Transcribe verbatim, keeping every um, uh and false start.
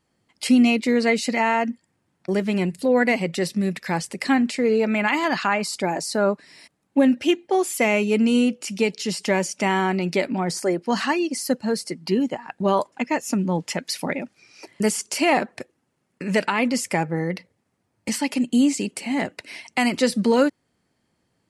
Teenagers, I should add, living in Florida, had just moved across the country. I mean, I had high stress. So when people say you need to get your stress down and get more sleep, well, how are you supposed to do that? Well, I got some little tips for you. This tip that I discovered is like an easy tip, and it just blows